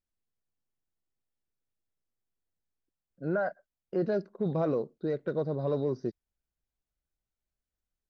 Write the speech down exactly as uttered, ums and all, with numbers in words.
না, এটা খুব ভালো, তুই একটা কথা ভালো বলছিস।